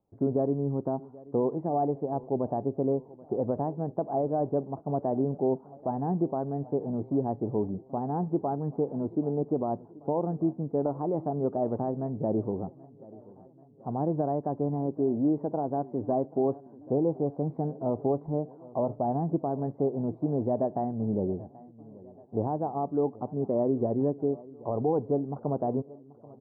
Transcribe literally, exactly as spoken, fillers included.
क्यों जारी नहीं होता। तो इस हवाले से आपको बताते चले कि एडवर्टाइजमेंट तब आएगा जब महकमा तालीम को फाइनेंस डिपार्टमेंट से एन ओ सी हासिल होगी। फाइनेंस डिपार्टमेंट से एन ओ सी मिलने के बाद फ़ौरन टीचिंग कैडर हालिया असामियों का एडवर्टाइजमेंट जारी होगा। हमारे ज़राए का कहना है कि ये सत्रह हज़ार से ज़ायद पोस्ट पहले से सेंक्शन पोस्ट है और फाइनेंस डिपार्टमेंट से एन ओ सी में ज़्यादा टाइम नहीं लगेगा। लिहाजा आप लोग अपनी तैयारी जारी रखें और बहुत जल्द महकमा तालीम